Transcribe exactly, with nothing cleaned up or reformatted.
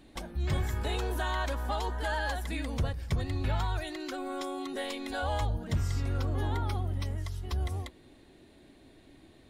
Most things out of focus view, but when you're in the room, they notice you.